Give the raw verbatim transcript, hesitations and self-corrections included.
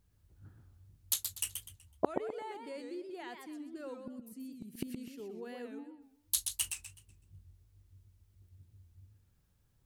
Orílẹ̀-èdè Libya ti ń gbé ogun ti ìfiniṣòwò ẹrú.